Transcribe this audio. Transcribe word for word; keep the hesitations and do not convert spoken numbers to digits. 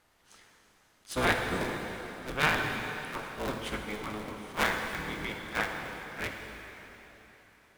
So ecco, the value of code should be one over five when we make that, right?